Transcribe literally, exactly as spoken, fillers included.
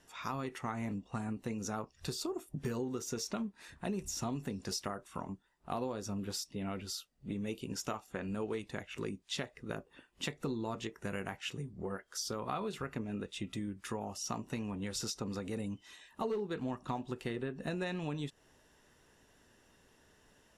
how I try and plan things out to sort of build a system. I need something to start from. Otherwise, I'm just, you know, just be making stuff and no way to actually check that, check the logic that it actually works. So I always recommend that you do draw something when your systems are getting a little bit more complicated. And then when you